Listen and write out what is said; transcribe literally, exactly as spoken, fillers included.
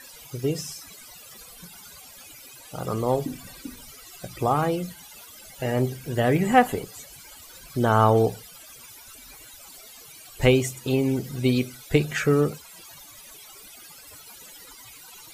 this, I don't know, apply, and there you have it. Now paste in the picture